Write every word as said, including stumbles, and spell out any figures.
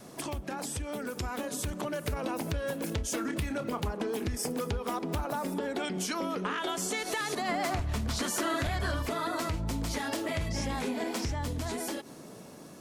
Trop audacieux, le paresseux connaîtra la fin. Celui qui ne prend pas de risque ne verra pas la main de Dieu. Alors cette année, je serai devant, jamais derrière.